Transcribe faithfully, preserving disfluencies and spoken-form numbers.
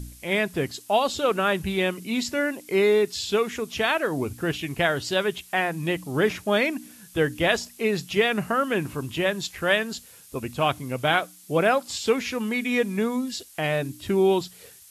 Antics. Also, nine p.m. Eastern, it's Social Chatter with Christian Karasevich and Nick Rishwain. Their guest is Jen Herman from Jen's Trends. They'll be talking about what else? Social media news and tools.